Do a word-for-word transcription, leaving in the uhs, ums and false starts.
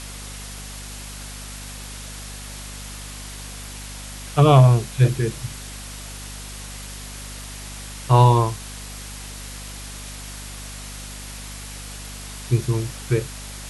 哦，对对，哦，轻松，对。